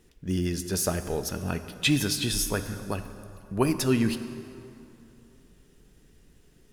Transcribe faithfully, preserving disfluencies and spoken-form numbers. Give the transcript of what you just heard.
these disciples and like, Jesus, Jesus, like, like, wait till you